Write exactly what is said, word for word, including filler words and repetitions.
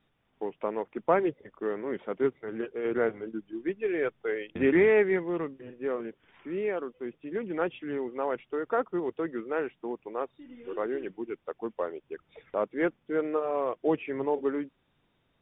по установке памятника, ну и, соответственно, реально люди увидели это, и деревья вырубили, делали сферу, то есть и люди начали узнавать, что и как, и в итоге узнали, что вот у нас в районе будет такой памятник. Соответственно, очень много людей